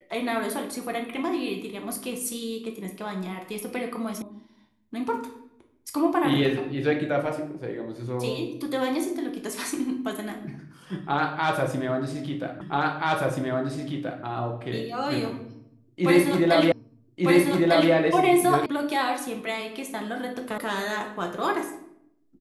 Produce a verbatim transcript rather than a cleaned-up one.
en aerosol. Si fuera en crema, di- diríamos que sí, que tienes que bañarte y esto, pero como eso, no importa. Es como para Y, es, reflejar. y eso se quita fácil, o sea, digamos, eso... Sí, tú te bañas y te lo quitas fácil, no pasa nada. Ah, ah, o sea, si me baño sí quita. Ah, ah, o sea, si me baño sí quita. Ah, ok. Sí, obvio. Bueno. ¿Y Por de, y eso de labial? el, ¿Y por de, y eso de el, por labiales? eso el bloqueador siempre hay que estarlo retocando cada cuatro horas.